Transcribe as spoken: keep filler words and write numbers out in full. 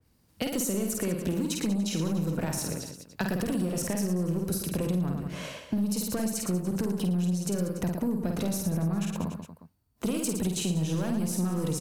Это советская привычка ничего не выбрасывать, о которой я рассказывала в выпуске про ремонт. Но ведь из пластиковой бутылки можно сделать такую потрясную ромашку. Третья причина – желание самовыразиться.